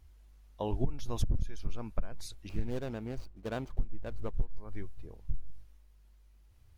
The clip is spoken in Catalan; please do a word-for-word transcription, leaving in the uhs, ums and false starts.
Alguns dels processos emprats generen a més grans quantitats de pols radioactiu.